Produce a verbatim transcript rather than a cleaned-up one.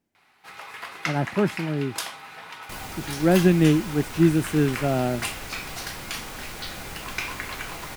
And I personally resonate with Jesus's uh,